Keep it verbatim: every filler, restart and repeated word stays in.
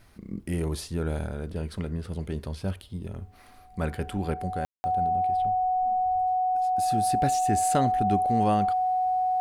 Et aussi euh, la, la direction de l'administration pénitentiaire qui, euh, malgré tout, répond quand même à certaines de nos questions. Je ne sais pas si c'est simple de convaincre.